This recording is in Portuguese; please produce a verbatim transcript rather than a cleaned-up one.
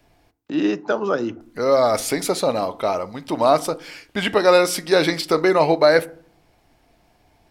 E estamos aí. Ah, sensacional, cara. Muito massa. Pedir pra galera seguir a gente também no arroba F